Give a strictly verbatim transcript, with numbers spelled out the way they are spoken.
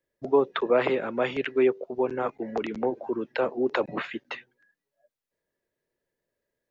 ahubwo tubahe amahirwe yo kubona umurimo kuruta utabufite